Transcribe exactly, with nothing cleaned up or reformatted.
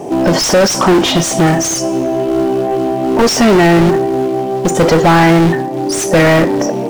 of Source Consciousness, also known as the Divine Spirit.